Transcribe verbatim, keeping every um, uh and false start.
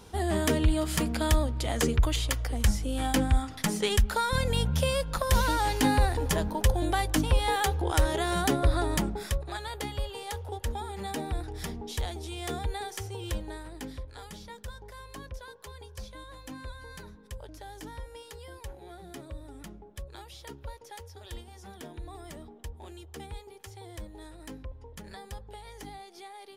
Waliofika ujazi kushika hisia. Siku nikikuona nitakukumbatia kwa raha, maana dalili ya kupona shajiona sina, na ushako kama utakonichoma utazami nyuma, na ushapata tulizo la moyo unipendi tena, na mapenzi ya jari